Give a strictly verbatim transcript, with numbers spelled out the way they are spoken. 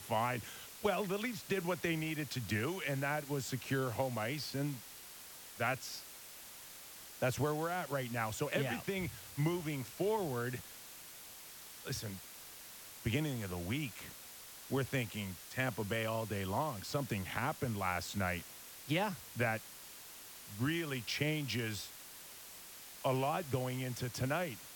fine. Well, the Leafs did what they needed to do, and that was secure home ice, and that's that's where we're at right now. So everything yeah. moving forward, listen, beginning of the week, we're thinking Tampa Bay all day long. Something happened last night. Yeah. That really changes a lot going into tonight.